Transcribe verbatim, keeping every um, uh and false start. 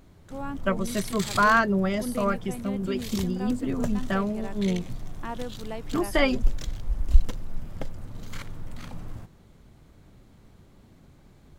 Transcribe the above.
Para você surfar, não é só a questão do equilíbrio, então, não sei.